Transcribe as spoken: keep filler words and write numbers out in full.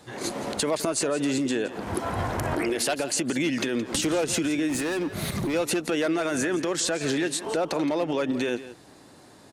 Çavaşnaçı radyocince şakaksi birge ildirem. Şura şuraya zem, velosiped yanlagan zem, doğru şak jile da tanımalı bulaydı.